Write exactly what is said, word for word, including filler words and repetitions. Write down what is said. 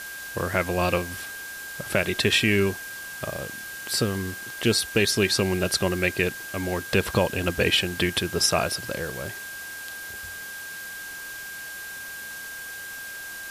or have a lot of fatty tissue. Uh, some just basically someone that's going to make it a more difficult intubation due to the size of the airway.